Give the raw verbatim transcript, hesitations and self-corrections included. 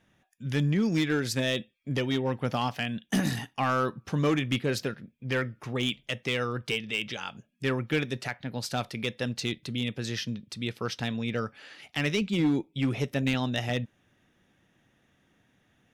the new leaders that, that we work with often are promoted because they're they're great at their day-to-day job. They were good at the technical stuff to get them to, to be in a position to be a first-time leader. And I think you you hit the nail on the head.